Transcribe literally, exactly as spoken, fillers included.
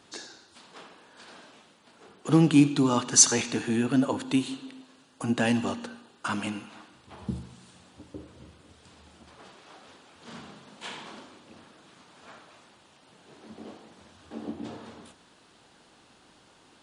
Und nun gib du auch das rechte Hören auf dich und dein Wort. Amen.